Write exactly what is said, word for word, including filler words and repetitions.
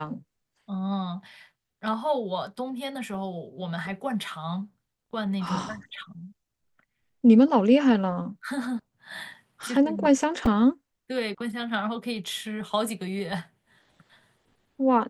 嗯，然后我冬天的时候，我们还灌肠，灌那种腊啊，肠，你们老厉害了，就是还能灌香肠？对，灌香肠，然后可以吃好几个月。哇，